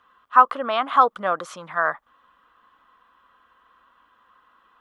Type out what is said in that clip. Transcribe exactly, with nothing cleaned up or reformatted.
How could a man help noticing her?